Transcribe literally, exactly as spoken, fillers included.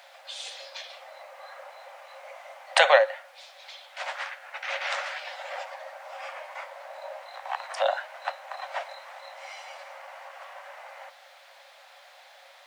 再过来点。